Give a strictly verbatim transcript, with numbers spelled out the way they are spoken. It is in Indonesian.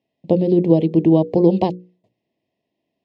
pemilu dua ribu dua puluh empat.